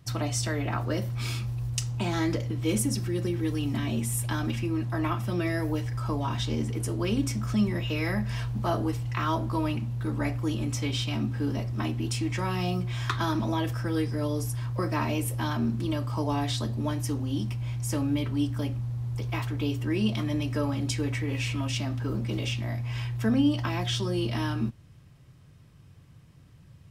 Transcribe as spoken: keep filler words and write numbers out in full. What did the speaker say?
That's what I started out with. And this is really, really nice. Um, if you are not familiar with co-washes, it's a way to clean your hair, but without going directly into shampoo that might be too drying. Um, a lot of curly girls or guys, um, you know, co-wash like once a week. So midweek, like after day three, and then they go into a traditional shampoo and conditioner. For me, I actually, um,